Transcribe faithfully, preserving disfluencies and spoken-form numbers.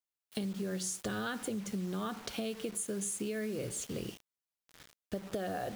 and you're starting to not take it so seriously. But the,